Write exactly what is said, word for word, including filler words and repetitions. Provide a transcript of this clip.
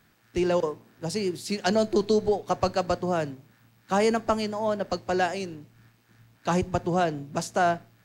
Tilaw, kasi si, ano ang tutubo kapag kabatuhan? Kaya ng Panginoon na pagpalain kahit batuhan. Basta